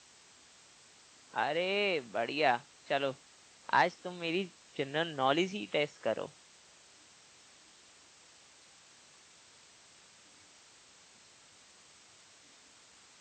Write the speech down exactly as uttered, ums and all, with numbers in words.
अरे बढ़िया। चलो आज तुम मेरी जनरल नॉलेज ही टेस्ट करो।